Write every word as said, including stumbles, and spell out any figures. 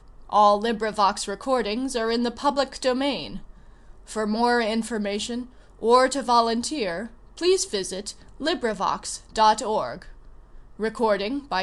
All LibriVox recordings are in the public domain. For more information, or to volunteer, please visit LibriVox dot org. Recording by